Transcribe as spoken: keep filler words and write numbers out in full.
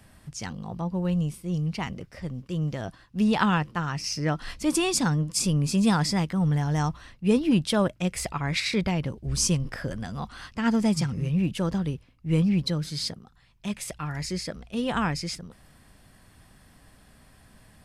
奖哦，包括威尼斯影展的肯定的 V R 大师哦，所以今天想请欣欣老师来跟我们聊聊元宇宙 X R 世代的无限可能哦。大家都在讲元宇宙，到底元宇宙是什么？ X R 是什么？ A R 是什么？